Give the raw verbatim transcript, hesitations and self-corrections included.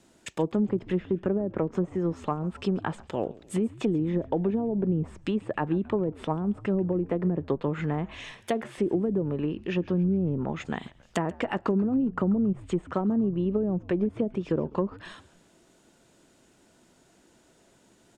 Potom, keď prišli prvé procesy so Slánskym a spol, zistili, že obžalobný spis a výpoveď Slánskeho boli takmer totožné, tak si uvedomili, že to nie je možné. Tak, ako mnohí komunisti sklamaní vývojom v päťdesiatych rokoch